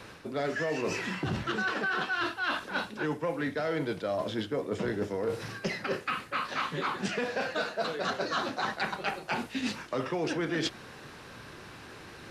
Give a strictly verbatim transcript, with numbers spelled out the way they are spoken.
No problem. He'll probably go into darts. He's got the figure for it. Of course, with this